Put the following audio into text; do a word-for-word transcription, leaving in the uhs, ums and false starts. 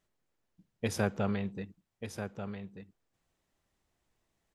Exactamente, exactamente.